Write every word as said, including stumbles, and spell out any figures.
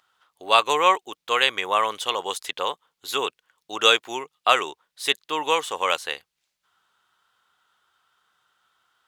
ৱাগড়ৰ উত্তৰে মেৱাৰ অঞ্চল অৱস্থিত, য'ত উদয়পুৰ আৰু চিত্তোৰগড় চহৰ আছে।